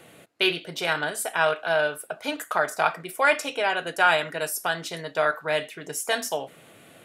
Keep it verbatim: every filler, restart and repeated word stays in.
baby pajamas out of a pink cardstock. And before I take it out of the die, I'm going to sponge in the dark red through the stencil.